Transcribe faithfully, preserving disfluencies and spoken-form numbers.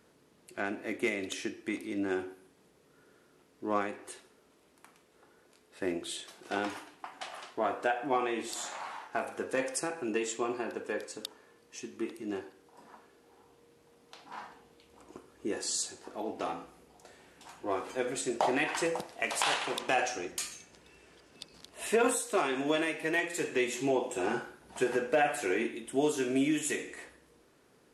and again should be in a right things. Um, right, that one is have the vector, and this one has the vector, should be in a, yes, all done. Right, everything connected except for battery. First time when I connected this motor to the battery, it was a music.